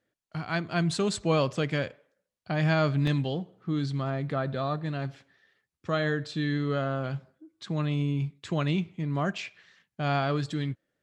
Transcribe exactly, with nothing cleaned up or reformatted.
I- I'm I'm so spoiled. It's like a I have Nimble, who's my guide dog, and I've prior to uh, twenty twenty in March, uh, I was doing